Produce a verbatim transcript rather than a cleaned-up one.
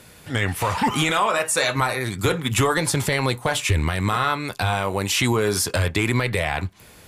name from? You know, that's uh, my good Jorgensen family question. My mom, uh, when she was uh, dating my dad,